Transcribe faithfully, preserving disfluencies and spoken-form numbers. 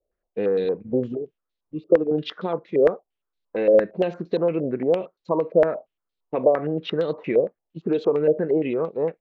Eee, buzu buz kalıbını çıkartıyor, eee, plastikten arındırıyor, salata tabağının içine atıyor. Bir süre sonra zaten eriyor ve